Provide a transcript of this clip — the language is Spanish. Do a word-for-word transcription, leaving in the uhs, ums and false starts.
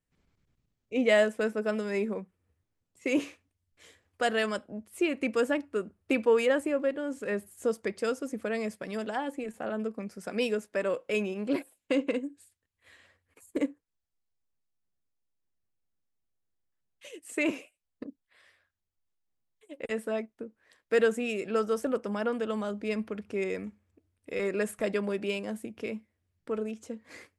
Y ya después fue cuando me dijo, sí, para rematar, sí, tipo exacto, tipo hubiera sido menos eh, sospechoso si fuera en español, ah, sí, está hablando con sus amigos, pero en inglés. Sí, exacto. Pero sí, los dos se lo tomaron de lo más bien porque eh, les cayó muy bien, así que por dicha.